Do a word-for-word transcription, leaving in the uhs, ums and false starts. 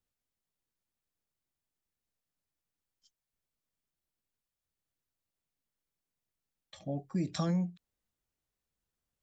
得意、短、